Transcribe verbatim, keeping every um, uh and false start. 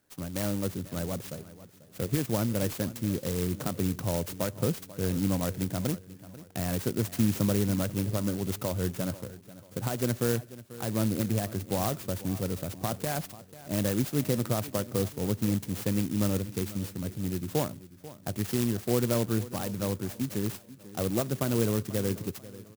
for my mailing list and for my website. So here's one that I sent to a company called SparkPost. They're an email marketing company. And I sent this to somebody in the marketing department. We'll just call her Jennifer. I said, hi, Jennifer. I run the Indie Hackers blog slash newsletter slash podcast. And I recently came across SparkPost while looking into sending email notifications for my community forum. After seeing your for developers by developers features, I would love to find a way to work together to get